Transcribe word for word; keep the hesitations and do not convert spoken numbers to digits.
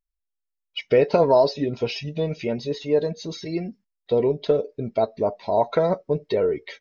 Später war sie in verschiedenen Fernsehserien zu sehen, darunter in "Butler Parker" und "Derrick".